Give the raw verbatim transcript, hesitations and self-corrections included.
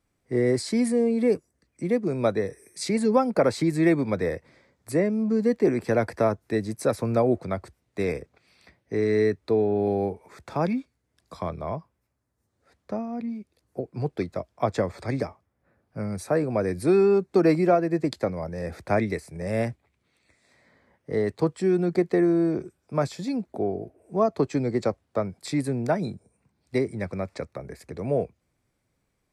えー、シーズンイレブンまで、シーズンワンからシーズンイレブンまで全部出てるキャラクターって実はそんな多くなくって、えっと、ふたりかな ?ふたり、お、もっといた。あ、違う、ふたりだ。うん、最後までずーっとレギュラーで出てきたのはね、ふたりですね。えー、途中抜けてる、まあ主人公は途中抜けちゃった、シーズンナインでいなくなっちゃったんですけども、